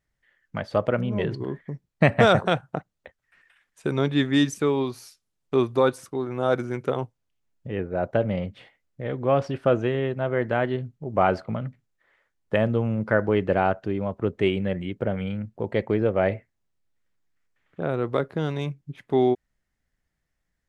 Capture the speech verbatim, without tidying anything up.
mas só pra mim mesmo. Maluco. Você não divide seus, seus dotes culinários, então. Exatamente. Eu gosto de fazer, na verdade, o básico, mano. Tendo um carboidrato e uma proteína ali, pra mim, qualquer coisa vai. Cara, bacana, hein? Tipo,